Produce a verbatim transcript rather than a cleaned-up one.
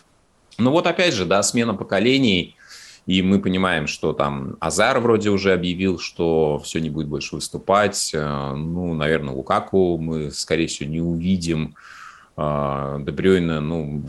Ну вот опять же, да, смена поколений, и мы понимаем, что там Азар вроде уже объявил, что все, не будет больше выступать. Ну, наверное, Лукаку мы, скорее всего, не увидим. Де Брюйне, ну,